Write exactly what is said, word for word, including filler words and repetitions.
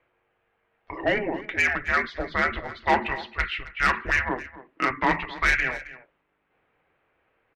The Roar came against Los Angeles Dodgers pitcher Jeff Weaver at Dodger Stadium.